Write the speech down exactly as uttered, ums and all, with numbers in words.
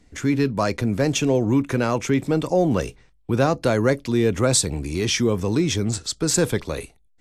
treated by conventional root canal treatment only, without directly addressing the issue of the lesions specifically.